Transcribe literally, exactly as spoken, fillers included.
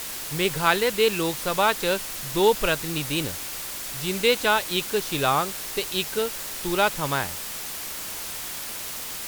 मेघालय दे लोकसभा च दो प्रतिनिधि न, जिं'दे चा इक शिल्लांग ते इक तुरा थमां ऐ।